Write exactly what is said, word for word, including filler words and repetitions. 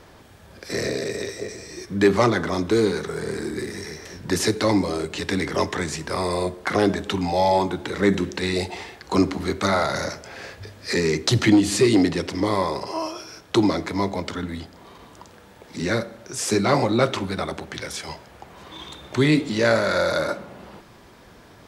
Et devant la grandeur de cet homme qui était le grand président, craint de tout le monde, redouté, qu'on ne pouvait pas, et qui punissait immédiatement tout manquement contre lui. Il y a, c'est là on l'a trouvé dans la population. Puis il y a